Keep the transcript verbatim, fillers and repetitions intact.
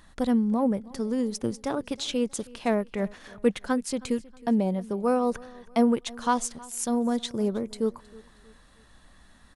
but a moment to lose those delicate shades of character which constitute a man of the world, and which cost us so much labor to acquire.